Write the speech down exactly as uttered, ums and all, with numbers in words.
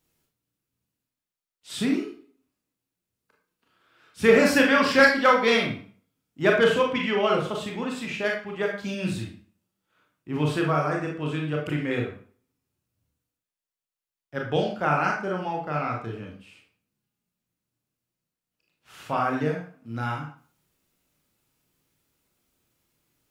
Sim. Você recebeu o cheque de alguém e a pessoa pediu, olha, só segura esse cheque para o dia quinze. E você vai lá e deposita no dia primeiro. É bom caráter ou mau caráter, gente? Falha na